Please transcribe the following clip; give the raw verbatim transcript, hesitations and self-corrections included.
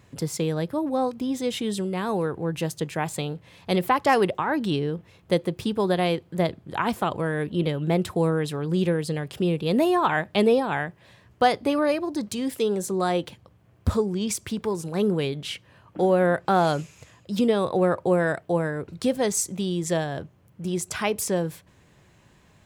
to say like, oh, well, these issues now we're, we're just addressing. And in fact, I would argue that the people that I that I thought were, you know, mentors or leaders in our community, and they are, and they are, but they were able to do things like police people's language or, uh, you know, or or or give us these uh, these types of